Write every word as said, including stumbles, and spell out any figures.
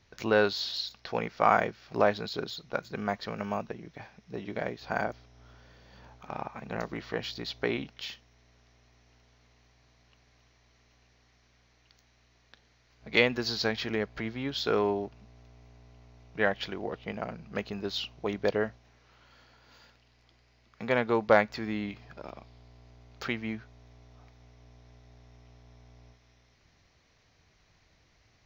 at least twenty-five licenses. That's the maximum amount that you that you guys have. Uh, I'm gonna refresh this page. Again, this is actually a preview, so they're actually working on making this way better. I'm gonna go back to the uh, preview.